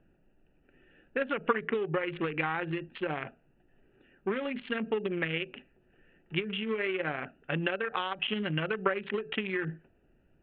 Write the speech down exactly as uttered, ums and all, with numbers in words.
That's a pretty cool bracelet, guys. It's uh, really simple to make. Gives you a uh, another option, another bracelet to your